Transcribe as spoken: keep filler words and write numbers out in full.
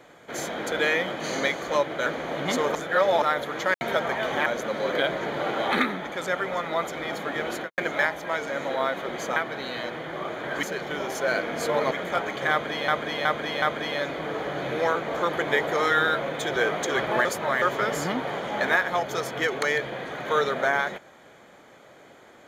Today we make club there. Mm-hmm. So a lot of times we're trying to cut the gas the blade. Okay. Because everyone wants and needs forgiveness, trying to maximize the M O I for the cavity in. We sit through the set. So we cut the cavity, cavity, cavity, cavity in more perpendicular to the to the ground surface, mm-hmm. and that helps us get weight further back.